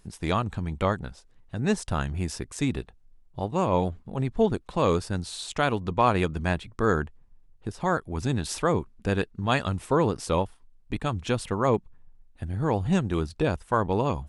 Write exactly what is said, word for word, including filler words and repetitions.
It's the oncoming darkness, and this time he's succeeded. Although, when he pulled it close and straddled the body of the magic bird, his heart was in his throat that it might unfurl itself, become just a rope, and hurl him to his death far below.